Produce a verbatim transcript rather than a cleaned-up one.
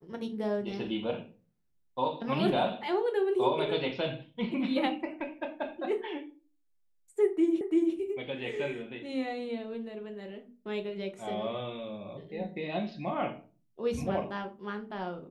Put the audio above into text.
meninggalnya. Justin Bieber. Oh, emang meninggal? Udah, emang udah meninggal? Oh, Michael Jackson. Iya. Sedih, sedih. Michael Jackson berarti. Iya, iya, benar-benar. Michael Jackson. Oh, oke okay, oke. Okay. I'm smart. Wis, mantap, mantap.